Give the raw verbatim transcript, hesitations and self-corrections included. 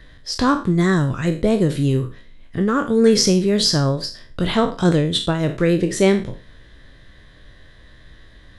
Stop now, I beg of you, and not only save yourselves, but help others by a brave example.